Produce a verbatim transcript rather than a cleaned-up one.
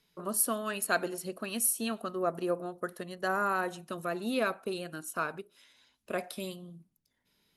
promoções, sabe, eles reconheciam quando abria alguma oportunidade, então valia a pena, sabe, pra quem